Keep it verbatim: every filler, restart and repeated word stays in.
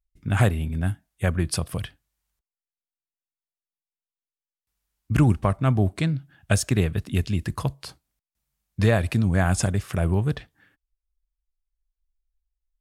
herringene jeg ble utsatt for. Brorparten av boken er skrevet i et lite kott. Det er ikke noe jeg er særlig flau over.